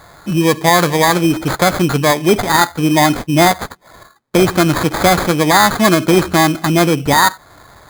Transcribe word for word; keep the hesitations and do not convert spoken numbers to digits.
you were part of a lot of these discussions about which app to be launched next, based on the success of the last one or based on another gap